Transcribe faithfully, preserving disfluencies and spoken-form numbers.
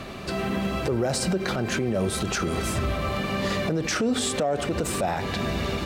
The rest of the country knows the truth. And the truth starts with the fact